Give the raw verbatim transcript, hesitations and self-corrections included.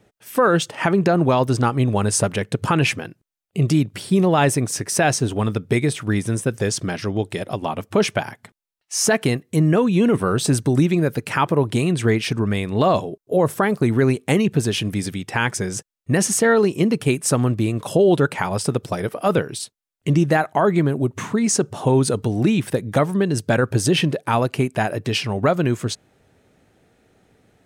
First, having done well does not mean one is subject to punishment. Indeed, penalizing success is one of the biggest reasons that this measure will get a lot of pushback. Second, in no universe is believing that the capital gains rate should remain low, or frankly, really any position vis-a-vis taxes, necessarily indicate someone being cold or callous to the plight of others. Indeed, that argument would presuppose a belief that government is better positioned to allocate that additional revenue for